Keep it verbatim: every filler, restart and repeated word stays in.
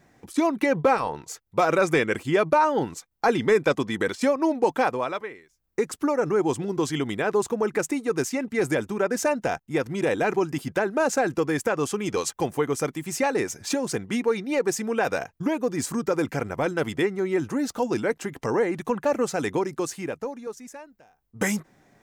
Opción que Bounce. Barras de energía Bounce. Alimenta tu diversión un bocado a la vez. Explora nuevos mundos iluminados como el castillo de cien pies de altura de Santa y admira el árbol digital más alto de Estados Unidos, con fuegos artificiales, shows en vivo y nieve simulada. Luego disfruta del carnaval navideño y el Driscoll Electric Parade con carros alegóricos giratorios y Santa. veinte